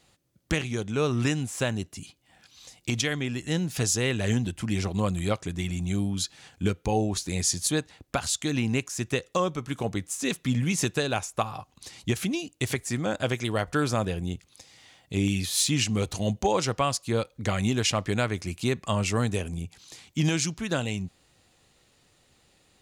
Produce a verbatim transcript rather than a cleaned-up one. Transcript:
période-là l'Insanity. Et Jeremy Lin faisait la une de tous les journaux à New York, le Daily News, le Post et ainsi de suite, parce que les Knicks étaient un peu plus compétitifs, puis lui, c'était la star. Il a fini, effectivement, avec les Raptors l'an dernier. Et si je me trompe pas, je pense qu'il a gagné le championnat avec l'équipe en juin dernier. Il ne joue plus dans la